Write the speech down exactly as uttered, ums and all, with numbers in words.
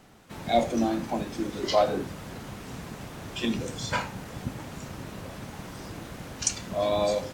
after nine twenty-two, the divided kingdoms. Uh,